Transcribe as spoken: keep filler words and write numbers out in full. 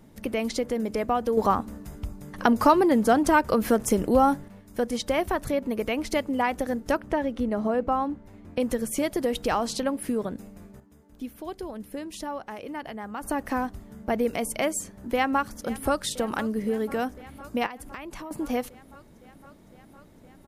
Gedenkstätte mit der Bordura. Am kommenden Sonntag um vierzehn Uhr wird die stellvertretende Gedenkstättenleiterin Doktor Regine Heubaum Interessierte durch die Ausstellung führen. Die Foto- und Filmschau erinnert an ein Massaker, bei dem S S-, Wehrmachts- und Volkssturmangehörige mehr als tausend Hefte